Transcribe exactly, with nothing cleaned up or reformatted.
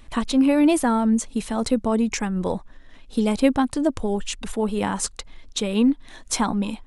Catching her in his arms, he felt her body tremble. He led her back to the porch before he asked, "Jane, tell me,